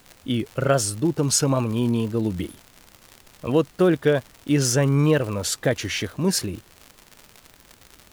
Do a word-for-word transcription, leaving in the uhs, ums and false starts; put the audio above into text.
и раздутом самомнении голубей. Вот только из-за нервно скачущих мыслей